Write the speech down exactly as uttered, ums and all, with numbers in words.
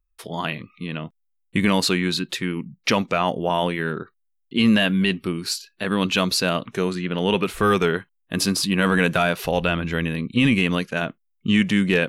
flying, you know. You can also use it to jump out while you're in that mid boost. Everyone jumps out, goes even a little bit further. And since you're never going to die of fall damage or anything in a game like that, you do get